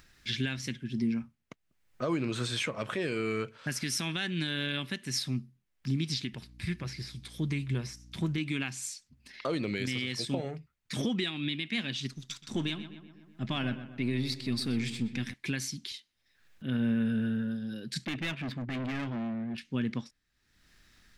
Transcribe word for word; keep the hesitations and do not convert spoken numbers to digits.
je lave celles que j'ai déjà. Ah oui, non, mais ça c'est sûr. Après. Euh... Parce que sans vanne, euh, en fait, elles sont. Limite, je les porte plus parce qu'elles sont trop dégueulasses. Trop dégueulasses. Ah oui, non, mais, mais ça, elles je comprends, sont hein. trop bien. Mais mes paires, je les trouve toutes trop bien. À part la Pegasus qui en soit juste une paire classique. Euh... Toutes mes paires, je pense qu'en banger, euh, je pourrais les porter.